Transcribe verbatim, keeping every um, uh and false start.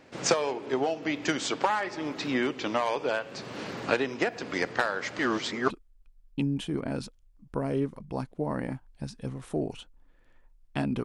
So it won't be too surprising to you to know that I didn't get to be a parish overseer. Into as brave a black warrior as ever fought, and